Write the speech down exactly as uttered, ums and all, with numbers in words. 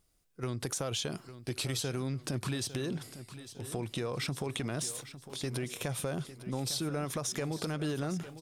runt Exarche. Det kryssar runt en polisbil och folk gör som folk är mest. Sitter och dricker kaffe. Någon sular en flaska mot den här bilen.